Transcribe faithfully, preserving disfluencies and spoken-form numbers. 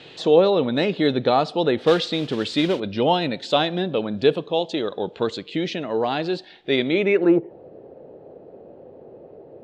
soil, and when they hear the gospel, they first seem to receive it with joy and excitement, but when difficulty or, or persecution arises, they immediately